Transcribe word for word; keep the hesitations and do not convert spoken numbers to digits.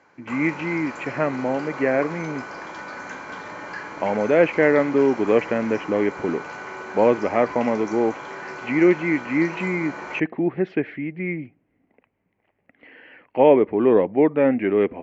جیر جیر چه حمام گرمی. آمادهش کردند و گذاشتندش لای پلو. باز به حرف آمد و گفت جیر و جیر جیر جیر چه کوه سفیدی. قاب پلو را بردند جلوی